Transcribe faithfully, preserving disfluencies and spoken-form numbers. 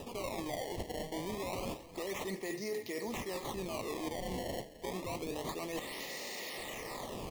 que es impedir que Rusia, China e Irán pongan relaciones